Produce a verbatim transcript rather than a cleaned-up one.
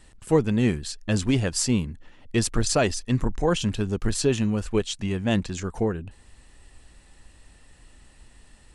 For the news, as we have seen, is precise in proportion to the precision with which the event is recorded.